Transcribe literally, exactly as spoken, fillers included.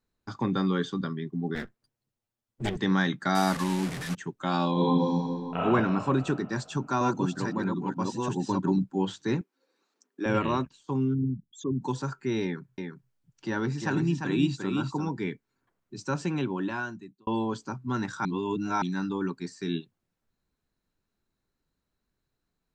estás contando eso también, como que el tema del carro, que te han chocado, o bueno, mejor dicho, que te has chocado contra, bueno, tu papá se chocó contra un poste. La verdad son, son cosas que, que, que a veces salen imprevistos, ¿no? Es como que estás en el volante, todo, estás manejando, caminando lo que es el,